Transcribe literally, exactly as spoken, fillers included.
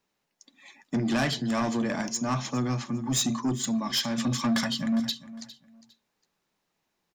Im gleichen Jahr wurde er als Nachfolger von Boucicaut zum Marschall von Frankreich ernannt.